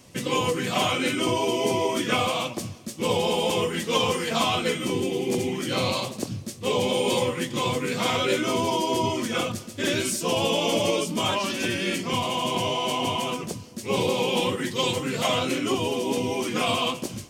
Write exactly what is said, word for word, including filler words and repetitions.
Glory, hallelujah. Glory, glory, hallelujah. Glory, glory, hallelujah. His soul's marching on. Glory, glory, hallelujah.